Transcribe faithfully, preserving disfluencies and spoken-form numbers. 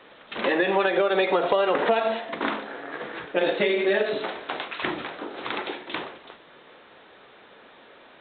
And then when I go to make my final cut, I'm going to take this